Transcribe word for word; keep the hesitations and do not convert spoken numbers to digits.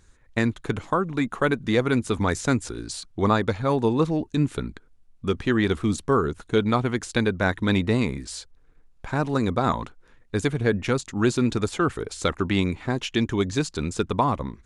and could hardly credit the evidence of my senses when I beheld a little infant, the period of whose birth could not have extended back many days, paddling about as if it had just risen to the surface after being hatched into existence at the bottom.